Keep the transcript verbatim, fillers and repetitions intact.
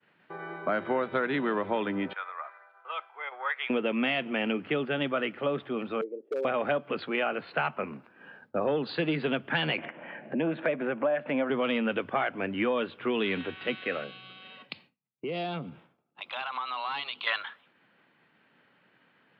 By four thirty, we were holding each other up. Look, we're working with a madman who kills anybody close to him so he can show how helpless we are to stop him. The whole city's in a panic. The newspapers are blasting everybody in the department, yours truly in particular. Yeah? I got him on the line again.